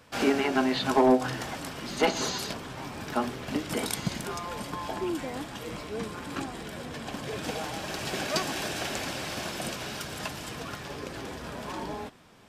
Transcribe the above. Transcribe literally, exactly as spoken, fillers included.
In hindernisrol zes van Lutes.